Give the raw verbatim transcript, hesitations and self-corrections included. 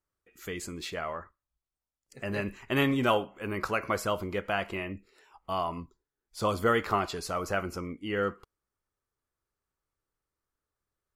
face in the shower, and then and then you know, and then collect myself and get back in. Um, so I was very conscious. I was having some ear